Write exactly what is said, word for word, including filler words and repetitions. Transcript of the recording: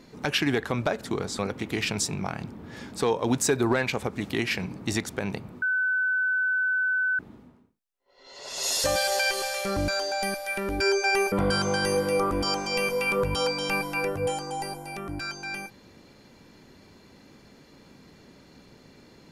Actually, they come back to us on applications in mind. So I would say the range of application is expanding.